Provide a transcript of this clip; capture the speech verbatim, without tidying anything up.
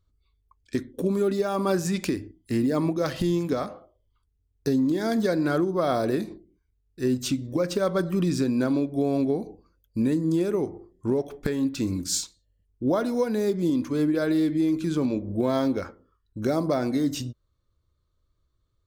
ekkuumiro ly'amazike erya Mugahinga, ennyanja Nalubaale, ekiggwa ky'abajulizi e Namugongo ne Nyero Rock Paintings. Waliwo n'ebintu ebirala eby'enkizo mu ggwanga gamba ng'eki